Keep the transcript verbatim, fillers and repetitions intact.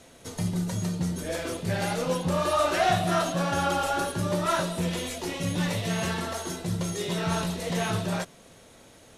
Eu quero morrer cantando assim que nem ela, minha filha.